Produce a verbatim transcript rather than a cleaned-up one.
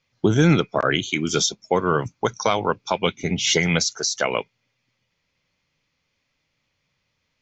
Within the party, he was a supporter of Wicklow Republican Seamus Costello.